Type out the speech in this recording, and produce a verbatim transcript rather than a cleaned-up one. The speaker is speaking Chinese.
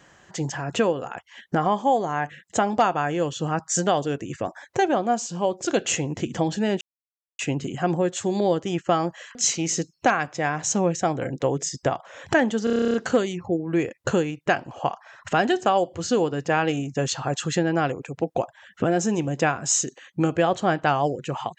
警察就来，然后后来张爸爸也有说他知道这个地方，代表那时候这个群体同性恋群体他们会出没的地方，其实大家社会上的人都知道，但就是刻意忽略刻意淡化，反正就只要我不是我的家里的小孩出现在那里我就不管，反正是你们家的事，你们不要出来打扰我就好。